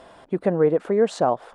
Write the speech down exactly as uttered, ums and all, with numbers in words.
You can read it for yourself.